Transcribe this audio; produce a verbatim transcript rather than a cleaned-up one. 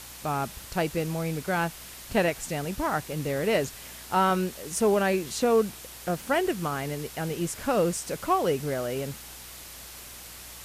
uh, type in Maureen McGrath, TEDx Stanley Park, and there it is. Um, so when I showed a friend of mine in the, on the East Coast, a colleague really, and